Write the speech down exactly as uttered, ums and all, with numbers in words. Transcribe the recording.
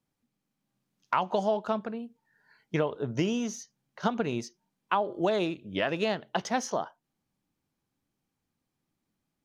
alcohol company. You know, these companies outweigh, yet again, a Tesla.